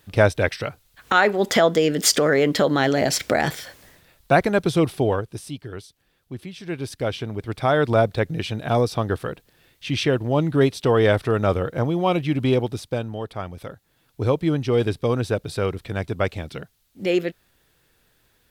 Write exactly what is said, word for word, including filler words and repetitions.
Cast Extra. I will tell David's story until my last breath. Back in episode four, The Seekers, we featured a discussion with retired lab technician Alice Hungerford. She shared one great story after another, and we wanted you to be able to spend more time with her. We hope you enjoy this bonus episode of Connected by Cancer. David.